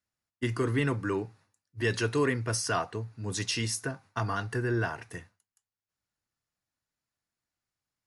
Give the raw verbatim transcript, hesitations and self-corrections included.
Il Corvino Blu, viaggiatore in passato, musicista, amante dell'arte.